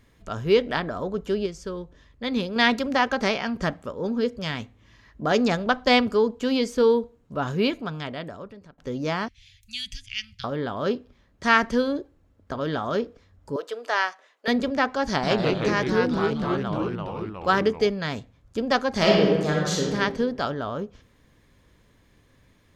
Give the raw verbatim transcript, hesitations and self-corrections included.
và huyết đã đổ của Chúa Giêsu, nên hiện nay chúng ta có thể ăn thịt và uống huyết Ngài. Bởi nhận báp têm của Chúa Giêsu và huyết mà Ngài đã đổ trên thập tự giá như thức ăn tội lỗi, tha thứ tội lỗi của chúng ta, nên chúng ta có thể được tha thứ mọi tội lỗi. Qua đức tin này, chúng ta có thể được nhận sự tha thứ tội lỗi